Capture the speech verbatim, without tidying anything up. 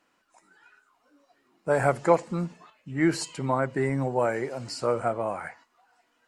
They have gotten used to my being away, and so have I.